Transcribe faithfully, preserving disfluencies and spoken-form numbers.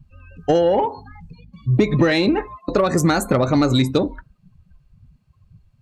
O Big Brain. No trabajes más, trabaja más listo.